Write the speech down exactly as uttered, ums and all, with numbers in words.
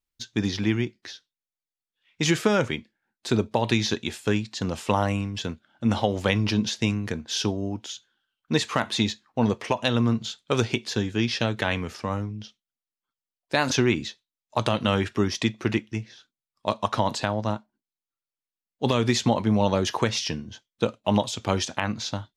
with his lyrics. He's referring to the bodies at your feet and the flames and, and the whole vengeance thing and swords. And this perhaps is one of the plot elements of the hit T V show Game of Thrones. The answer is, I don't know if Bruce did predict this. I, I can't tell that. Although this might have been one of those questions that I'm not supposed to answer